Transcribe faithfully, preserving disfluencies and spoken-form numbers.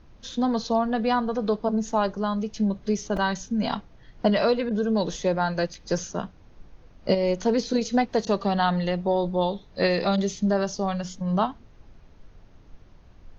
ama sonra bir anda da dopamin salgılandığı için mutlu hissedersin ya. Hani öyle bir durum oluşuyor bende açıkçası. Ee, tabii su içmek de çok önemli, bol bol. Ee, öncesinde ve sonrasında.